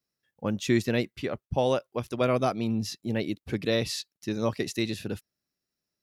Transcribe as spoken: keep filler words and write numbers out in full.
on Tuesday night. Peter Pawlett with the winner. That means United progress to the knockout stages for the